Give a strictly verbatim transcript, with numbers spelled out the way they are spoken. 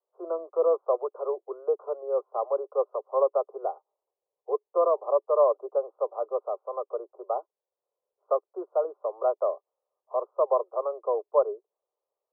ଚୀନଙ୍କର ସବୁଠାରୁ ଉଲ୍ଲେଖନୀୟ ସାମରିକ ସଫଳତା ଥିଲା ଉତ୍ତର ଭାରତର ଅଧିକାଂଶ ଭାଗ ଶାସନ କରିଥିବା ଶକ୍ତିଶାଳୀ ସମ୍ରାଟ ହର୍ଷବର୍ଦ୍ଧନଙ୍କ ଉପରେ